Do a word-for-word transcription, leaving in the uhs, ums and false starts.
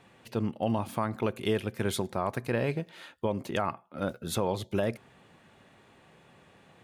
een onafhankelijk, eerlijk resultaat te krijgen. Want ja, uh, zoals blijkt,